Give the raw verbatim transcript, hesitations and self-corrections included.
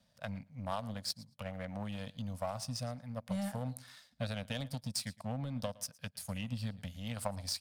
En maandelijks brengen wij mooie innovaties aan in dat platform. Ja. We zijn uiteindelijk tot iets gekomen dat het volledige beheer van geschiedenis